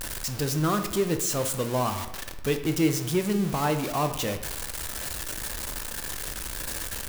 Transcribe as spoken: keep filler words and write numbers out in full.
does not give itself the law, but it is given by the object